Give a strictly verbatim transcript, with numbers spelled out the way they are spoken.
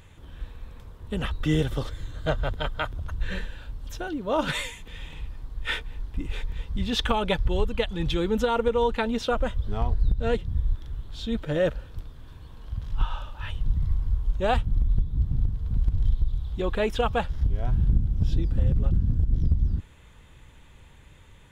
Isn't that beautiful? I'll tell you what, you just can't get bored of getting enjoyment out of it all, can you, Strapper? No. Hey, superb. Oh, hey. Yeah? You okay, Trapper? Yeah. Superb, lad.